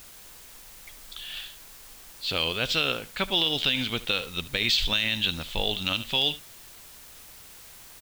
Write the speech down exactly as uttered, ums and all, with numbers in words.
So that's a couple little things with the, the base flange and the fold and unfold.